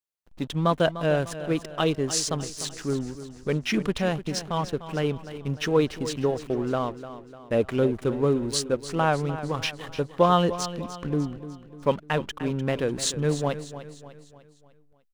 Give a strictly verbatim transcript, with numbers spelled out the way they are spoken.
did Mother Earth great Ida's summits strew, when Jupiter, his heart of flame, enjoyed his lawful love. There glowed the rose, the flowering rush, the violet's deep blue, from out green meadows snow-white